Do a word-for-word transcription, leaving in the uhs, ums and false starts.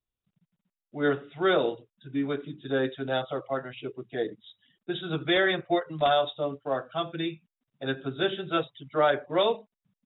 We're thrilled to be with you today to announce our partnership with Cadence. This is a very important milestone for our company, and it positions us to drive growth